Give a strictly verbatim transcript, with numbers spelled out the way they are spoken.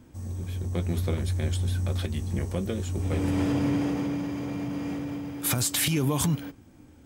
Поэтому стараемся, конечно, отходить от него подальше, уходить. Fast vier Wochen